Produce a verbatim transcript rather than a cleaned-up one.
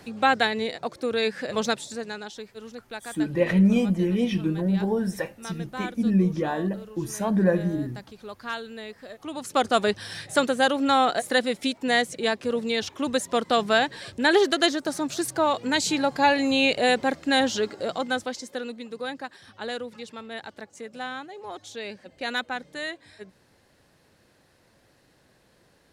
badań, o których można przeczytać na naszych różnych plakatach. Ce dernier dirige de nombreuses activités illégales au sein de la ville. Takich lokalnych klubów sportowych. Są to zarówno strefy fitness, jak również kluby sportowe. Należy dodać, że to są wszystko nasi lokalni partnerzy od nas właśnie z terenu gminy Długołęka, ale również mamy atrakcje dla najmłodszych. Piana party.